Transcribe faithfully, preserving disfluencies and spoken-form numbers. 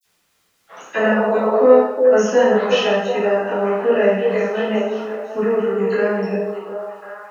anavuga ko bazanamushakira abagura imigabane muri uru ruganda